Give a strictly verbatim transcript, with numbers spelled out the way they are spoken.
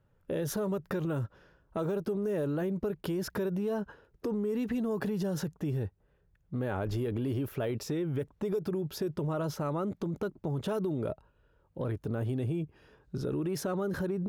ऐसा मत करना। अगर तुमने एयरलाइन पर केस कर दिया तो मेरी भी नौकरी जा सकती है। मैं आज ही अगली ही फ़्लाइट से व्यक्तिगत रूप से तुम्हारा सामान तुम तक पहुंचा दूंगा। और इतना ही नहीं, ज़रूरी सामान खरीदने